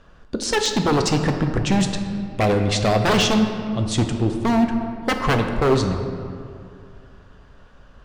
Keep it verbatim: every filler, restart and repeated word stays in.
But such debility could be produced by only starvation, unsuitable food, or chronic poisoning.